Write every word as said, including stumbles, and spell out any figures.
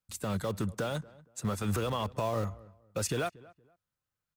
qui était encore tout le temps, ça m'a fait vraiment peur. Parce que là,